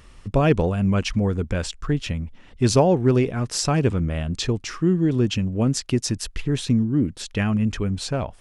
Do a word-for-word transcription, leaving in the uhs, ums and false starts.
The Bible, and much more the best preaching, is all really outside of a man till true religion once gets its piercing roots down into himself.